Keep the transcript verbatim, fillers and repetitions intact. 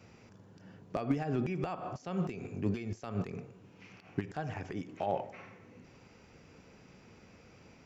But we have to give up something to gain something. We can't have it all.